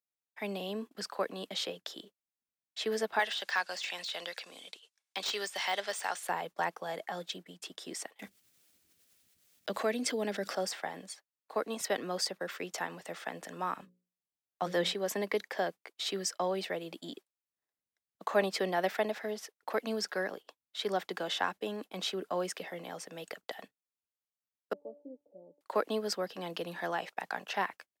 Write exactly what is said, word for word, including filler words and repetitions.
Her name was Courtney Ashay Key. She was a part of Chicago's transgender community, and she was the head of a Southside Black-led L G B T Q center. According to one of her close friends, Courtney spent most of her free time with her friends and mom. Although she wasn't a good cook, she was always ready to eat. According to another friend of hers, Courtney was girly. She loved to go shopping, and she would always get her nails and makeup done. Before she was killed, Courtney was working on getting her life back on track,